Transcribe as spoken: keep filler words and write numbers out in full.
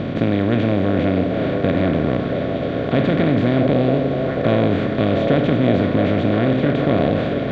in the original version that Amber wrote. I took an example of a stretch of music, measures nine through twelve,